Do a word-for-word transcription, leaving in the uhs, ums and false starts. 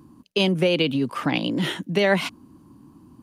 invaded Ukraine. There